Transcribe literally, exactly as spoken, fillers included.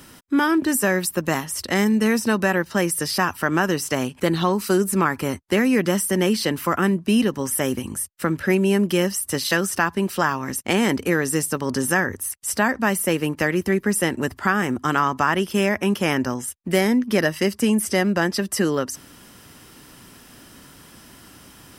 Mom deserves the best, and there's no better place to shop for Mother's Day than Whole Foods Market. They're your destination for unbeatable savings, from premium gifts to show-stopping flowers and irresistible desserts. Start by saving thirty-three percent with Prime on all body care and candles. Then get a fifteen stem bunch of tulips